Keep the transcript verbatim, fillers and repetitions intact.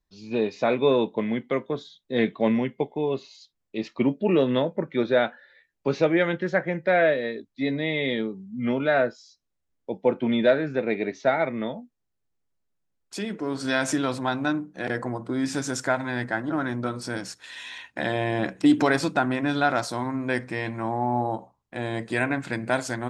es algo con muy pocos, eh, con muy pocos escrúpulos, ¿no? Porque, o sea, pues obviamente esa gente eh, tiene nulas oportunidades de regresar, ¿no? Sí, pues ya si los mandan, eh, como tú dices, es carne de cañón, entonces, eh, y por eso también es la razón de que no eh, quieran enfrentarse, ¿no?